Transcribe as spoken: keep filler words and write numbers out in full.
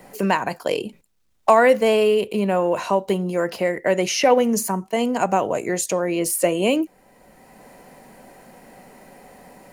thematically? Are they, you know, helping your character? Are they showing something about what your story is saying?